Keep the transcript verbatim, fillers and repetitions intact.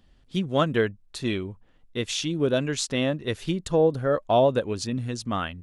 He wondered, too, if she would understand if he told her all that was in his mind.